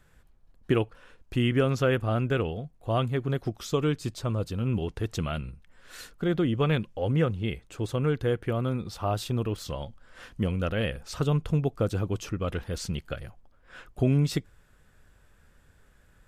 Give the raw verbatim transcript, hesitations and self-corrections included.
비록 비변사의 반대로 광해군의 국서를 지참하지는 못했지만 그래도 이번엔 엄연히 조선을 대표하는 사신으로서 명나라에 사전 통보까지 하고 출발을 했으니까요. 공식